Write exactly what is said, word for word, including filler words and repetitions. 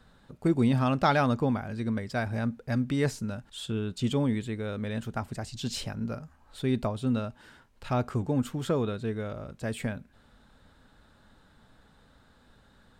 硅谷银行大量的购买的这个美债和 M B S 呢，是集中于这个美联储大幅加息之前的，所以导致呢，它可供出售的这个债券